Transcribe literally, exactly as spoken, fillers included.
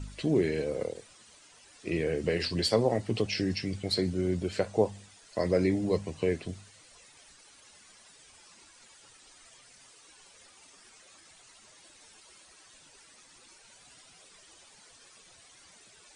tout. Et, euh, et euh, ben, je voulais savoir un peu, toi, tu, tu me conseilles de, de faire quoi? Enfin, d'aller où à peu près et tout.